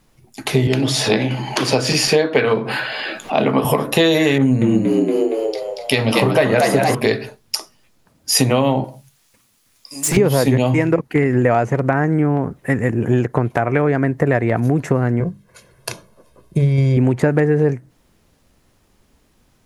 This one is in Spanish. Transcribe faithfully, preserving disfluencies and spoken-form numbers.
Que yo no sé, o sea, sí sé, pero a lo mejor que, que mejor callarse, porque si no... Sí, o sea, si yo no... entiendo que le va a hacer daño, el, el, el contarle obviamente le haría mucho daño, y muchas veces el